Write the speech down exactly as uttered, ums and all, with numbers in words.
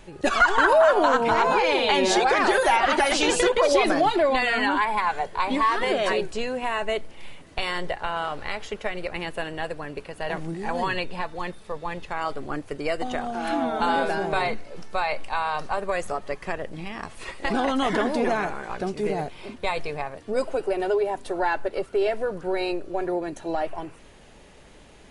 Okay. And she wow. can do that because she's Superwoman. She's Wonder Woman. No, no, no, I have it. I you have, have it. it. I do have it. And um, actually trying to get my hands on another one because I don't. Oh, really? I want to have one for one child and one for the other child. Oh, um, but but um, otherwise I'll have to cut it in half. No, no, no, don't do that. No, no, no, don't do that. Yeah, I do have it. Real quickly, I know that we have to wrap, but if they ever bring Wonder Woman to life on